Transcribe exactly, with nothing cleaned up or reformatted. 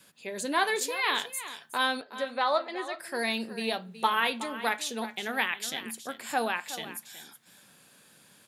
Here's another chance. Um, development is occurring via bidirectional interactions or coactions.